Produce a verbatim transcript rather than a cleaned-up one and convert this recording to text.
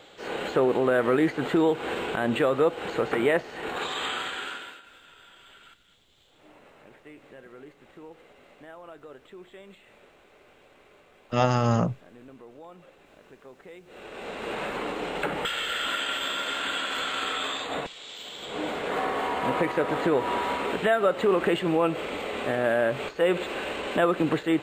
so it'll uh, release the tool and jog up. So I say yes. See that it released the tool. Now when I go to tool change, uh. I do number one, I click OK. And it picks up the tool. It's now got tool location one uh, saved. Now we can proceed